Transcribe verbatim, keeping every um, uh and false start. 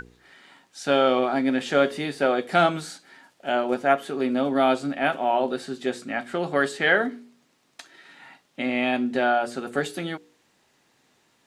So I'm going to show it to you. So it comes uh, with absolutely no rosin at all. This is just natural horsehair. And uh, so the first thing you